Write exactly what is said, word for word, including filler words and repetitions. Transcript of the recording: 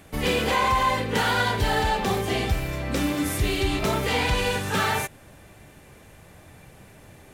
Fidèle, plein de bonté, nous suivons tes traces.